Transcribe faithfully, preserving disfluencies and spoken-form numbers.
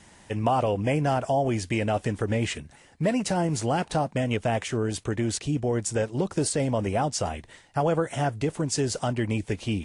and model may not always be enough information. Many times, laptop manufacturers produce keyboards that look the same on the outside, however, have differences underneath the key.